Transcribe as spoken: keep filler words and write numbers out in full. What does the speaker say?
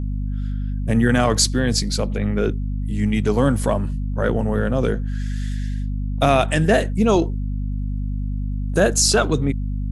and you're now experiencing something that you need to learn from, right, one way or another. Uh, and that, you know, that set with me